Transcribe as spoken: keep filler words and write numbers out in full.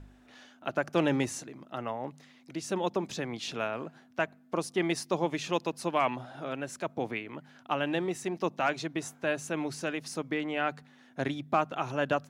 A tak to nemyslím, ano. Když jsem o tom přemýšlel, tak prostě mi z toho vyšlo to, co vám dneska povím, ale nemyslím to tak, že byste se museli v sobě nějak rýpat a hledat